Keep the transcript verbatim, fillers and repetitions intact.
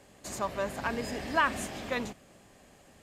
Office, and is it last going to